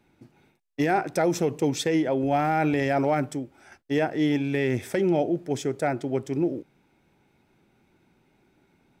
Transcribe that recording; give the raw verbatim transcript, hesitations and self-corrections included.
Ia tau so tau sei awa le alo atu ia i le whaingo upo si o tātu watunu.